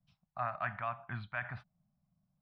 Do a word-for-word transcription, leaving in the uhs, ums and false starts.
uh, I got Uzbekistan.